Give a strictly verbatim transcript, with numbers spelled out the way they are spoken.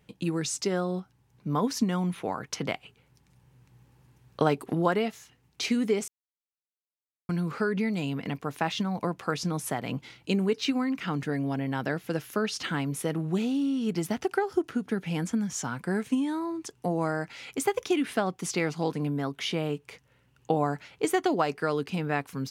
you were still most known for today? Like, what if to this someone who heard your name in a professional or personal setting in which you were encountering one another for the first time said, wait, is that the girl who pooped her pants on the soccer field? Or is that the kid who fell up the stairs holding a milkshake? Or is that the white girl who came back from